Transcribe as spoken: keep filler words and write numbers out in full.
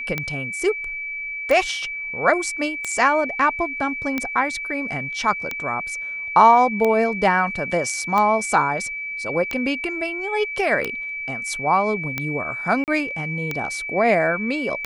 contains soup, fish, roast meat, salad, apple dumplings, ice cream, and chocolate drops, all boiled down to this small size so it can be conveniently carried and swallowed when you are hungry and need a square meal.